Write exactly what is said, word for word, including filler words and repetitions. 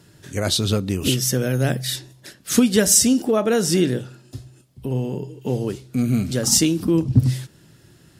Graças a Deus. Isso é verdade. Fui dia cinco a Brasília, o, o Rui. Uhum. Dia cinco,